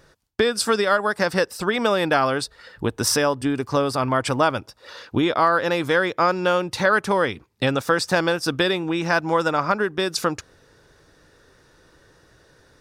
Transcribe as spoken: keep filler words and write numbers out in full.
Bids for the artwork have hit three million dollars, with the sale due to close on March eleventh. We are in a very unknown territory. In the first ten minutes of bidding, we had more than one hundred bids from